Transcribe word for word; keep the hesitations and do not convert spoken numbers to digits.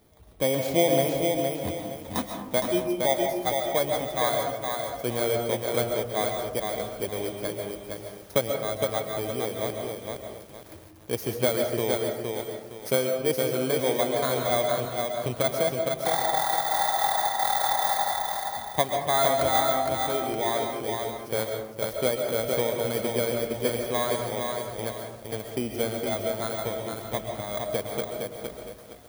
Te informe that Xbox has twenty times the number of rental times to get them for the weekend. twenty times like a year, right? This is very cool. So this is a little like handheld compressor. Pump the fire down completely widely to straight to sort of maybe go into the finish line in a feed zone without the mechanical pump fire up dead quick.